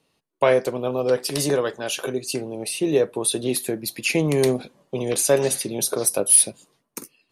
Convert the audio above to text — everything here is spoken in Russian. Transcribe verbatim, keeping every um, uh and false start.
Поэтому нам надо активизировать наши коллективные усилия по содействию обеспечению универсальности римского статуса.